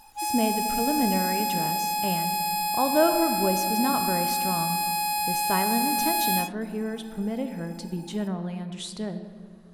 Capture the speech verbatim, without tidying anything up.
This made the preliminary address, and, although her voice was not very strong, the silent intention of her hearers permitted her to be generally understood.